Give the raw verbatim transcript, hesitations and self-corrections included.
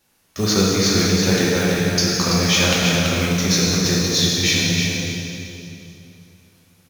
Both of these were later divided into commercial and community-supported distribution.